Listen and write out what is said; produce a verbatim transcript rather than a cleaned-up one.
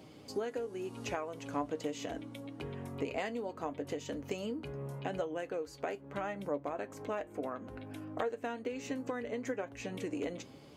LEGO League Challenge Competition. The annual competition theme and the LEGO Spike Prime robotics platform are the foundation for an introduction to the